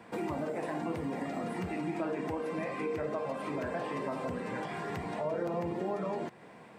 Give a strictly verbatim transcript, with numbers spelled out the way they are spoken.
कि मदर के सैंपल से मिले और जिनकी कल रिपोर्ट्स में एक लड़का पॉजिटिव आया था छः साल का बच्चा, और वो लोग